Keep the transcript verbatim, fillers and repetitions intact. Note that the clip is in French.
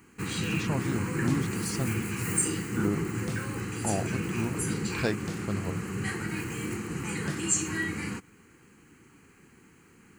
Échangé au Blues de Saint-Louis le en retour de Craig Monroe.